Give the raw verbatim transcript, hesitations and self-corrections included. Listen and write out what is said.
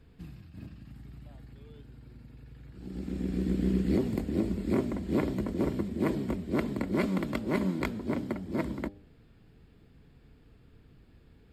Tá doido.